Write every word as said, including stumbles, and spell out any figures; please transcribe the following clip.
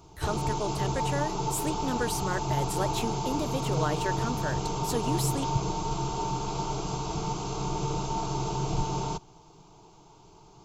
Comfortable temperature? Sleep Number smart beds let you individualize your comfort, so you sleep.